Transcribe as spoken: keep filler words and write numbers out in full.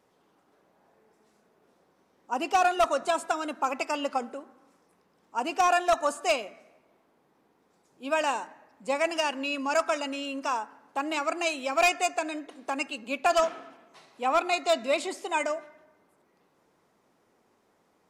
అధికారంలోకి వచ్చేస్తామని పగటి కళ్ళు కంటూ అధికారంలోకి వస్తే ఇవాళ జగన్ గారిని మరొకళ్ళని ఇంకా తనని ఎవరినై ఎవరైతే తన తనకి గిట్టదో ఎవరినైతే ద్వేషిస్తున్నాడో